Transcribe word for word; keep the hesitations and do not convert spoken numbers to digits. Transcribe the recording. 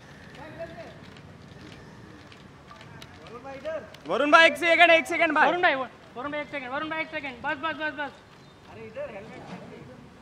वरुण भाई एक सेकंड एक सेकंड भाई वरुण भाई वरुण भाई एक सेकंड वरुण भाई एक सेकंड बस बस बस बस अरे इधर हेलमेट